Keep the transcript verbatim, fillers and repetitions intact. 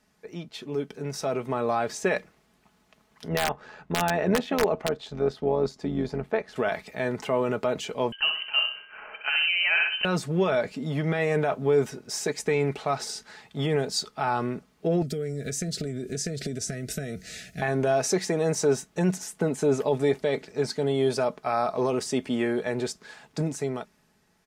for each loop inside of my live set. Now, my initial approach to this was to use an effects rack and throw in a bunch of... It does work. You may end up with sixteen plus units um, all doing essentially essentially the same thing, and uh, sixteen instances, instances of the effect is going to use up uh, a lot of C P U and just didn't seem like